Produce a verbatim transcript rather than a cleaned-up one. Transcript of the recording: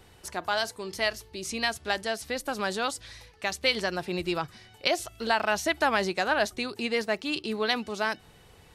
Escapades, concerts, piscines, platges, festes majors, castells, en definitiva. És la recepta màgica de l'estiu i des d'aquí hi volem posar